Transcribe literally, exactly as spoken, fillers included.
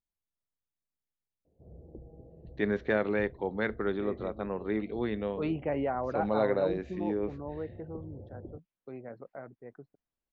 Tienes que darle de comer, pero ellos lo Sí, sí, tratan sí. horrible. Uy, no, Oiga, y ahora, son ahora último, malagradecidos. uno ve que esos muchachos, oiga, eso, ahorita que usted